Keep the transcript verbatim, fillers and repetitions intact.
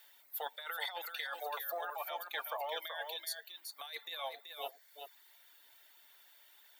for better health care, more affordable health care for all Americans, my bill will, will